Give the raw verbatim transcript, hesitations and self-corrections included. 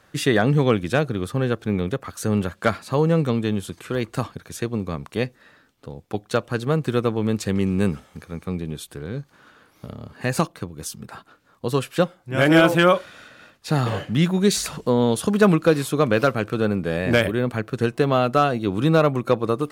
씨의 양효걸 기자 그리고 손에 잡히는 경제 박세훈 작가, 서은영 경제뉴스 큐레이터 이렇게 세 분과 함께 또 복잡하지만 들여다보면 재미있는 그런 경제 뉴스들을 어, 해석해 보겠습니다. 어서 오십시오. 네, 안녕하세요. 자, 미국의 소, 어, 소비자 물가 지수가 매달 발표되는데 네. 우리는 발표될 때마다 이게 우리나라 물가보다도